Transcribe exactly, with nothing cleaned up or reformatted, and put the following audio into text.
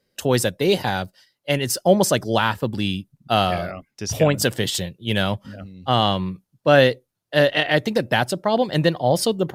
toys that they have, and it's almost like laughably uh, yeah, points efficient, you know. Yeah. Um, but I, I think that that's a problem, and then also the